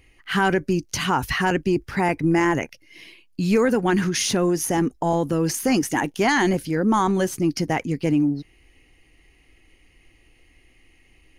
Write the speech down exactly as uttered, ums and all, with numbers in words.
how to be tough, how to be pragmatic. You're the one who shows them all those things. Now, again, if you're a mom listening to that, you're getting